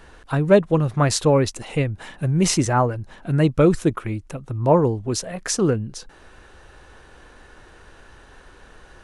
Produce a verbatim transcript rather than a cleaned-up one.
I read one of my stories to him and Missus Allen, and they both agreed that the moral was excellent.